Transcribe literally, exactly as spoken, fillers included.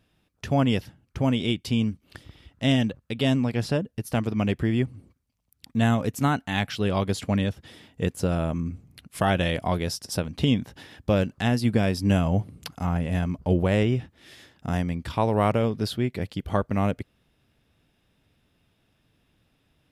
twentieth, twenty eighteen. And again, like I said, it's time for the Monday preview. Now, it's not actually August twentieth. It's um, Friday, August seventeenth. But as you guys know, I am away. I am in Colorado this week. I keep harping on it